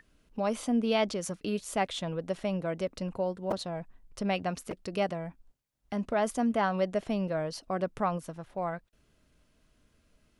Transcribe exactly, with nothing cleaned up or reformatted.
Moisten the edges of each section with the finger dipped in cold water to make them stick together, and press them down with the fingers or the prongs of a fork.